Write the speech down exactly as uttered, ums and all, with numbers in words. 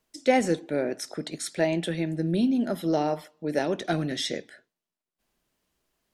desert birds could explain to him the meaning of love without ownership.